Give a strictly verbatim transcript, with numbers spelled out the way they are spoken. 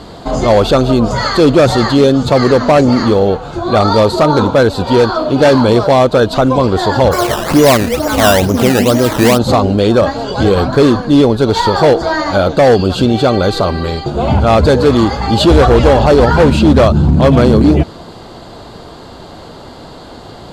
那我相信这一段时间差不多办有两个、三个礼拜的时间，应该梅花在绽放的时候，希望啊，我们田口观众喜欢赏梅的，也可以利用这个时候，呃，到我们新林乡来赏梅。啊，在这里一系列活动，还有后续的，我们有应。